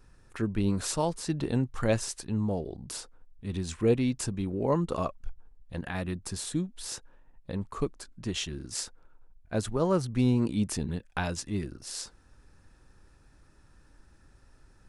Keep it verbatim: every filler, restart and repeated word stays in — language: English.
After being salted and pressed in molds, it is ready to be warmed up and added to soups and cooked dishes, as well as being eaten as is.